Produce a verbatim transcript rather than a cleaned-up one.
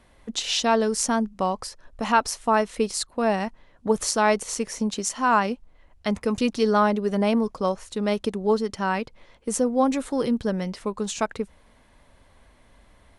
A shallow sandbox, perhaps five feet square, with sides six inches high, and completely lined with enamel cloth to make it watertight, is a wonderful implement for constructive